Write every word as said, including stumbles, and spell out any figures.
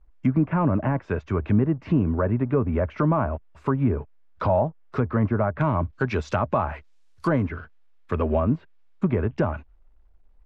you can count on access to a committed team ready to go the extra mile for you. Call, click Grainger dot com, or just stop by. Grainger, for the ones who get it done.